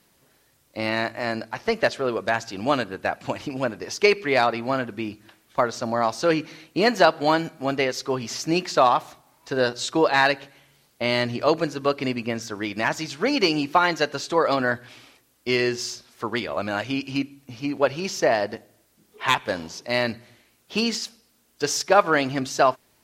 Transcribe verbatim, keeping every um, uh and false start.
And, and I think that's really what Bastien wanted at that point. He wanted to escape reality. He wanted to be part of somewhere else. So he, he ends up one, one day at school. He sneaks off to the school attic, and he opens the book, and he begins to read. And as he's reading, he finds that the store owner is for real. I mean, like he he he what he said happens. And he's discovering himself